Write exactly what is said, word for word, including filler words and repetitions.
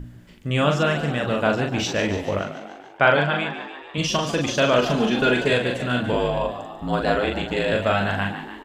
نیاز دارن که مقدار غذای بیشتری بخورن. برای همین این شانس بیشتر براشون وجود داره که بتونن با مادرای دیگه و نهنگ